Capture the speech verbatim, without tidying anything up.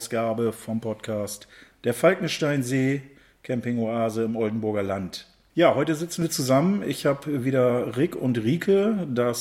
Ausgabe vom Podcast Der Falkensteinsee, Campingoase im Oldenburger Land. Ja, heute sitzen wir zusammen. Ich habe wieder Rick und Rike, das